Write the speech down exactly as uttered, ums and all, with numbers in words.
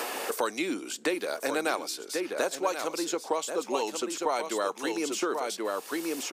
For news, data, and analysis. That's why companies across the globe subscribe to our premium service.